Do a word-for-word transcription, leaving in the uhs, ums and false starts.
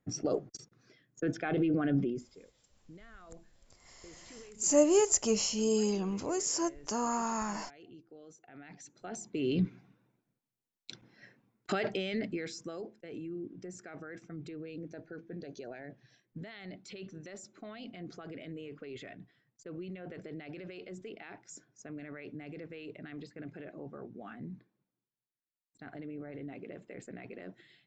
slopes. So it's got to be one of these two. Now, советский фильм «Высота». Y equals mx plus b. Put in your slope that you discovered from doing the perpendicular. Then take this point and plug it in the equation. So we know that the negative eight is the x. So I'm going to write negative eight, and I'm just going to put it over one. It's not letting me write a negative. There's a negative.